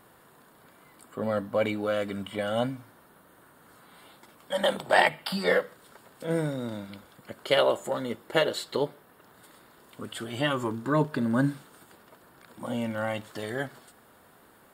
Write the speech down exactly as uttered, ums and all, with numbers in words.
from our buddy Wagon John. And then back here, mm, a California pedestal, which we have a broken one laying right there.